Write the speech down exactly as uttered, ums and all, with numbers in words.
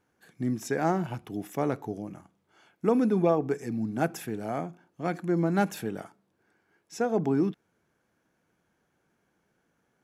נמצאה התרופה לקורונה. לא מדובר באמונה תפלה, רק במנה תפלה. שר הבריאות